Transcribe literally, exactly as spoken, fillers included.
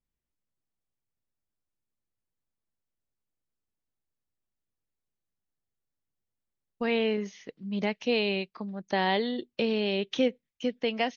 Pues mira que como tal, eh, que, que tenga